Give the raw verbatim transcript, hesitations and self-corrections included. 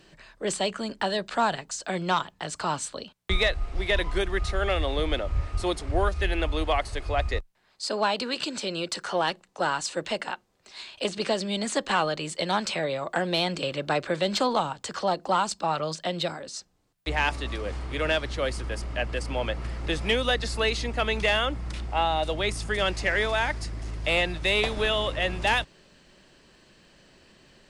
Recycling other products are not as costly. We get we get a good return on aluminum, so it's worth it in the blue box to collect it. So why do we continue to collect glass for pickup? It's because municipalities in Ontario are mandated by provincial law to collect glass bottles and jars. We have to do it. We don't have a choice at this at this moment. There's new legislation coming down, uh, the Waste Free Ontario Act, and they will, and that